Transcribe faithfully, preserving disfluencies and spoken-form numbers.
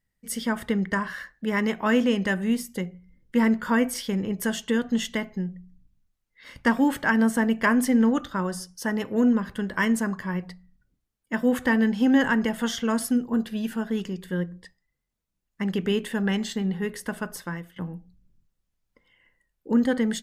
sich auf dem Dach, wie eine Eule in der Wüste, wie ein Käuzchen in zerstörten Städten. Da ruft einer seine ganze Not raus, seine Ohnmacht und Einsamkeit. Er ruft einen Himmel an, der verschlossen und wie verriegelt wirkt. Ein Gebet für Menschen in höchster Verzweiflung. Unter dem